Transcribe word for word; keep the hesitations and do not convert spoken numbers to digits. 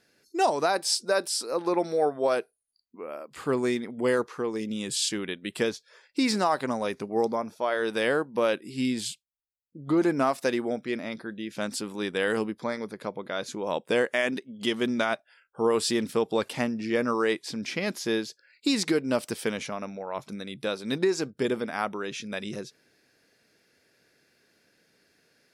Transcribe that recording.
No, that's that's a little more what uh, Perlini, where Perlini is suited, because he's not going to light the world on fire there, but he's good enough that he won't be an anchor defensively there. He'll be playing with a couple guys who will help there, and given that Hirose and Filppula can generate some chances, he's good enough to finish on him more often than he does. And it is a bit of an aberration that he has